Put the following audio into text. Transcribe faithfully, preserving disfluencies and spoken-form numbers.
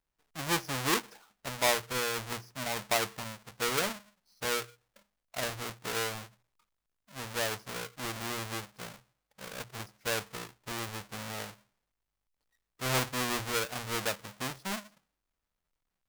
this is it about uh, this small Python tutorial. So I hope uh, you guys uh, will use it, uh, or at least try to, to use it in, uh, to help you with uh, Android applications.